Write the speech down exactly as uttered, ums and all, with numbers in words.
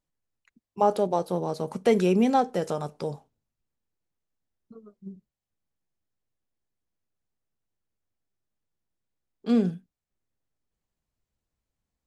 맞아, 맞아, 맞아. 그땐 예민할 때잖아, 또. 음. 응.